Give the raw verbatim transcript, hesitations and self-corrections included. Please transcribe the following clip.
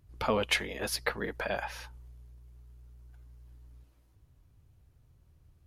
poetry as a career path.